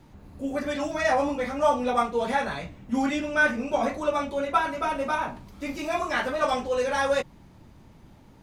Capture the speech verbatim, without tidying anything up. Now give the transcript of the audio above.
กูก็จะไปรู้ไหมว่ามึงไปข้างนอกมึงระวังตัวแค่ไหนอยู่ดีมึงมาถึงบอกให้กูระวังตัวในบ้านในบ้านในบ้านจริงๆแล้วมึงอาจจะไม่ระวังตัวเลยก็ได้เว้ย